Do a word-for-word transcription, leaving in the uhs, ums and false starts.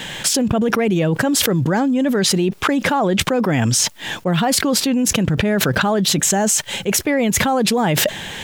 Boston Public Radio comes from Brown University pre-college programs, where high school students can prepare for college success, experience college life,